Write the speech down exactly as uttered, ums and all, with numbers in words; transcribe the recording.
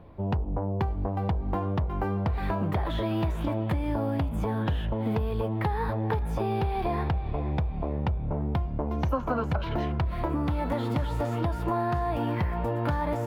Даже если ты уйдешь, велика потеря. Не дождешься слез моих, пары